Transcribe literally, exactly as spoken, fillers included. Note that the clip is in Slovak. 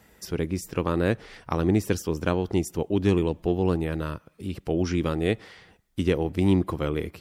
sú registrované, ale ministerstvo zdravotníctva udelilo povolenia na ich používanie. Ide o výnimkové lieky.